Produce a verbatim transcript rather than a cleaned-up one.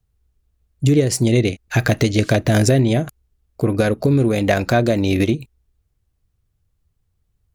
Julius Nyerere akategeka Tanzania kuruga rukumi rwenda nkaaga n'ibiri